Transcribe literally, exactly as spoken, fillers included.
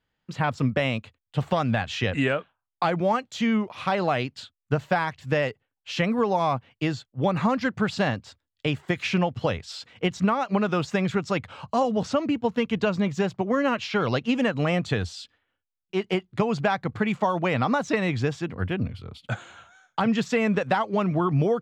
have some bank to fund that shit. Yep. I want to highlight the fact that Shangri-La is one hundred percent a fictional place. It's not one of those things where it's like, oh, well, some people think it doesn't exist, but we're not sure. Like, even Atlantis, it, it goes back a pretty far way. And I'm not saying it existed or didn't exist. I'm just saying that that one we're more